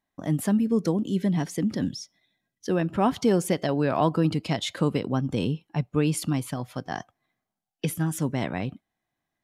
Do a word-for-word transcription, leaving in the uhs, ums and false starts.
And some people don't even have symptoms. So when Professor Dale said that we're all going to catch COVID one day, I braced myself for that. It's not so bad, right?